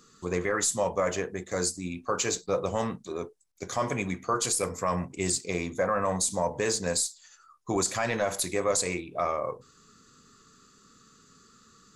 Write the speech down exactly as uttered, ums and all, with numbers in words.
with a very small budget because the purchase, the, the home, the, the company we purchased them from is a veteran-owned small business who was kind enough to give us a uh,